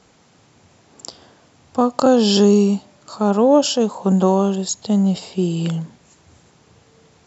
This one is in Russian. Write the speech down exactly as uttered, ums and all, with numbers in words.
покажи хороший художественный фильм